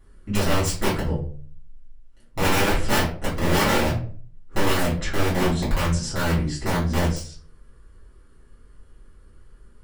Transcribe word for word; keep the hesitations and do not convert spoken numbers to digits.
It is unspeakable. When I reflect that the liar, who I have turned upon society, still exists,